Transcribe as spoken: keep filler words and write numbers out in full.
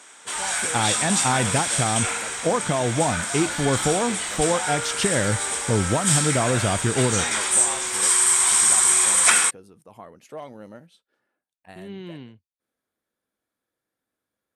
I N I dot com or call one eight four four, four X chair for one hundred dollars off your order. Because of the Harwin Strong rumors. And mm.